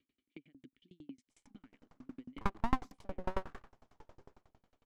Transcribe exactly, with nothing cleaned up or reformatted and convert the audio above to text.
She had the pleased smile of a benevolent spirit.